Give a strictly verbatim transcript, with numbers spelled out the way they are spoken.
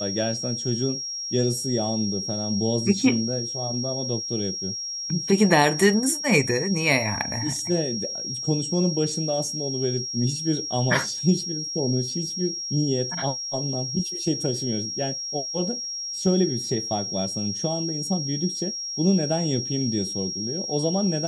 Gerçekten çocuğun yarısı yandı falan boğaz Peki içinde şu anda ama doktora yapıyor. peki derdiniz neydi? Niye yani? İşte de- konuşmanın başında aslında onu belirttim. Hiçbir amaç, hiçbir sonuç, hiçbir niyet, a- anlam, hiçbir şey taşımıyoruz. Yani orada şöyle bir şey fark var sanırım. Şu anda insan büyüdükçe bunu neden yapayım diye sorguluyor. O zaman neden